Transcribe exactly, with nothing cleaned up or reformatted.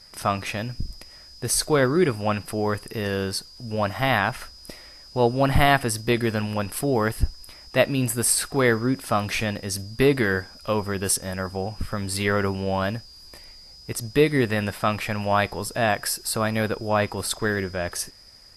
function, the square root of one fourth is one half. Well, one half is bigger than one fourth. That means the square root function is bigger over this interval from zero to one. It's bigger than the function y equals x, so I know that y equals square root of x.